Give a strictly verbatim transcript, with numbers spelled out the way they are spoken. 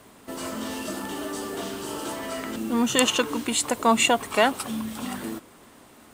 Muszę jeszcze kupić taką siatkę.